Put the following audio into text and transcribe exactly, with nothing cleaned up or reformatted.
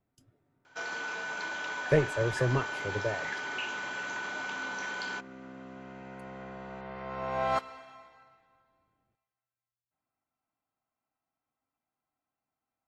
Thanks ever so much for the bag.